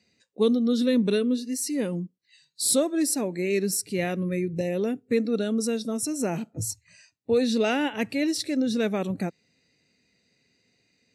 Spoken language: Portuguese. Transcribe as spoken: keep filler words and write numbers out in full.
quando nos lembramos de Sião. Sobre os salgueiros que há no meio dela, penduramos as nossas harpas, pois lá aqueles que nos levaram cativo